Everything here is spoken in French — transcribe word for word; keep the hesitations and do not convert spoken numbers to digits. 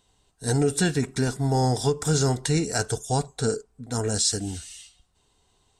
Un autel est clairement représenté à droite dans la scène.